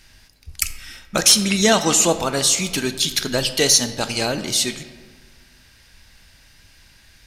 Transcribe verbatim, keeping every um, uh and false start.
Maximilien reçoit par la suite le titre d'Altesse impériale et celui